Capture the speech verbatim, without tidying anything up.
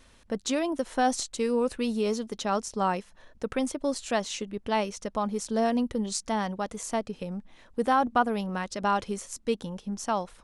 But during the first two or three years of the child's life, the principal stress should be placed upon his learning to understand what is said to him without bothering much about his speaking himself.